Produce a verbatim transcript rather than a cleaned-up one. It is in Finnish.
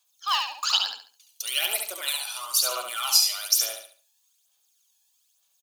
Hae mukaan. Tuo jännittäminenhän on sellainen asia, että se